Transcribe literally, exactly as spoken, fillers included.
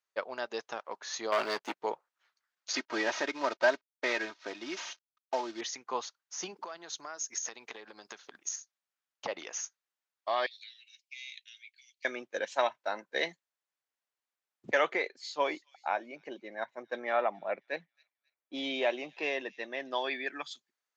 una de estas opciones, tipo, si pudiera ser inmortal pero infeliz, o vivir cinco, cinco años más y ser increíblemente feliz, ¿qué harías? Ay, a mí que me interesa bastante. Creo que soy alguien que le tiene bastante miedo a la muerte y alguien que le teme no vivir lo suficiente